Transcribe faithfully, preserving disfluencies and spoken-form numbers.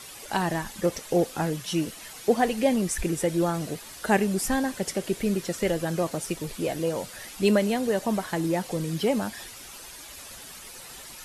r dot org. Uhali gani msikilizaji wangu? Karibu sana katika kipindi cha Sera za Ndoa kwa siku hii ya leo. Ni imani yangu ya kwamba hali yako ni njema